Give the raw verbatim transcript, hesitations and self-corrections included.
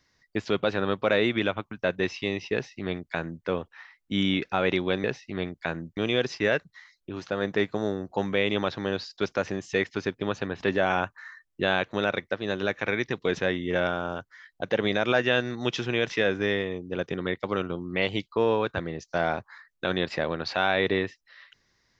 Estuve paseándome por ahí, vi la Facultad de Ciencias y me encantó. Y averigüé en ellas y me encantó mi universidad. Y justamente hay como un convenio, más o menos tú estás en sexto, séptimo semestre ya, ya como en la recta final de la carrera y te puedes a ir a, a terminarla ya en muchas universidades de, de Latinoamérica, por ejemplo, en México, también está la Universidad de Buenos Aires.